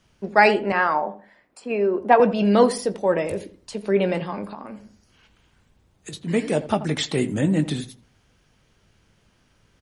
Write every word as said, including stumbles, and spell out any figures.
right now to that would be most supportive to freedom in Hong Kong? Is to make a public statement and to